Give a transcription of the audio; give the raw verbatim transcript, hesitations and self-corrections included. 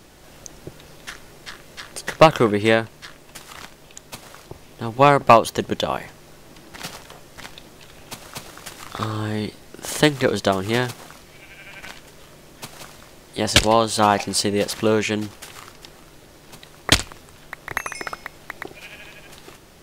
Let's go back over here. Now, whereabouts did we die? I think it was down here. Yes, it was. I can see the explosion.